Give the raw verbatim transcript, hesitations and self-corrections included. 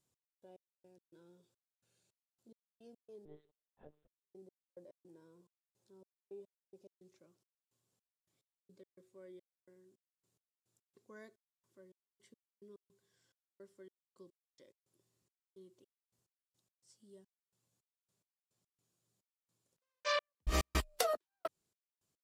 try and uh, just give me a minute in Discord and uh, I'll show you how to make an intro. Either for your work, for your YouTube channel, or for your school project. Anything. See ya.